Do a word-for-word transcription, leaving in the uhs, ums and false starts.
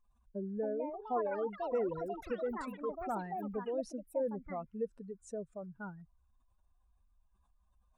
Hello, hollow bellow prevented reply, and the voice of Bonaparte lifted itself on high.